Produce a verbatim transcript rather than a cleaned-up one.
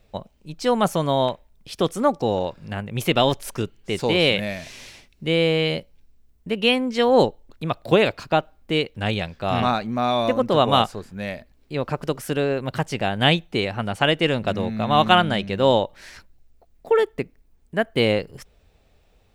一応まあその一つのこうなんで見せ場を作ってて、そうですね、でで現状今声がかかってないやんか、まあ、今ってことはまあそうですね、要は獲得する価値がないって判断されてるんかどうかまあ分からないけど、これってだって